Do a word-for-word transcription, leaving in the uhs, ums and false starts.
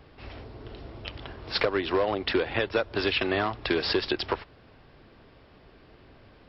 Discovery's rolling to a heads-up position now to assist its performance.